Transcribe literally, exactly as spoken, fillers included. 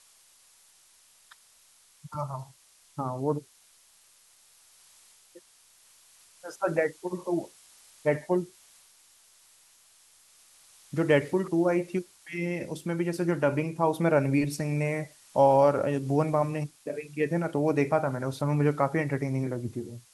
हाँ हाँ हाँ वो ऐसा डेडपुल टू, डेडपुल जो डेडपुल टू आई थी उसमें उसमें भी जैसे जो डबिंग था उसमें रणवीर सिंह ने और भुवन बाम ने डबिंग किए थे ना, तो वो देखा था मैंने उस समय, मुझे काफी एंटरटेनिंग लगी थी वो।